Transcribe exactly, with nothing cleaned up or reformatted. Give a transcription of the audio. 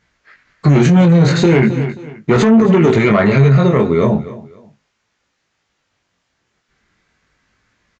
그럼 요즘에는 사실 여성분들도 되게 많이 하긴 하더라고요.